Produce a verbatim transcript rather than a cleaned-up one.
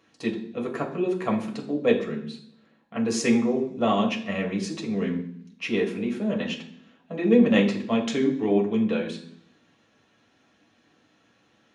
consisted of a couple of comfortable bedrooms and a single, large, airy sitting room, cheerfully furnished and illuminated by two broad windows.